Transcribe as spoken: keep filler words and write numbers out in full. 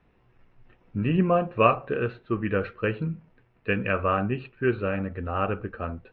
Niemand wagte es zu widersprechen, denn er war nicht für seine Gnade bekannt.